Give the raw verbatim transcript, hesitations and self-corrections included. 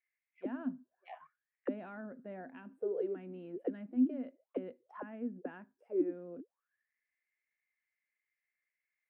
Yeah. Yeah. They are they are absolutely my needs, and I think it it ties back to